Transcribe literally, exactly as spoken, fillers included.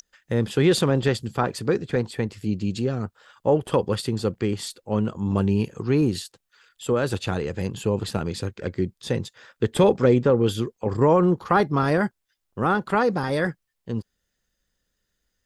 Um, so here's some interesting facts about the twenty twenty-three D G R. All top listings are based on money raised. So it is a charity event, so obviously that makes a, a good sense. The top rider was Ron Kreidmeyer, Ron Kreidmeyer, and